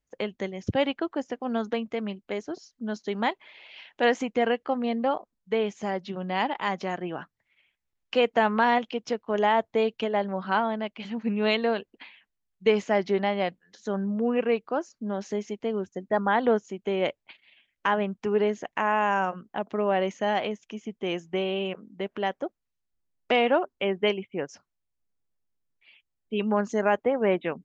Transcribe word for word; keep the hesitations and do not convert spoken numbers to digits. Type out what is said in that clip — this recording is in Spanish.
el telesférico, cuesta como unos veinte mil pesos, no estoy mal, pero sí te recomiendo desayunar allá arriba. Que tamal, que chocolate, que la almojábana, que el buñuelo, desayuna allá, son muy ricos. No sé si te gusta el tamal o si te aventures a, a probar esa exquisitez de, de plato, pero es delicioso. Sí, Monserrate Bello.